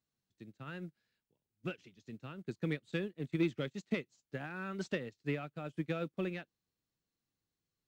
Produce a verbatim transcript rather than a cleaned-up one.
Just in time, well, virtually just in time, because coming up soon, M T V's Greatest Hits. Down the stairs to the archives we go, pulling out